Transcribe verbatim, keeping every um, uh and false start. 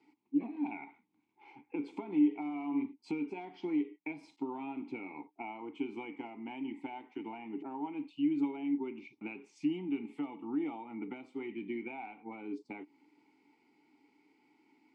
Yeah, it's funny. Um, so it's actually Esperanto, uh, which is like a manufactured language. I wanted to use a language that seemed and felt real, and the best way to do that was to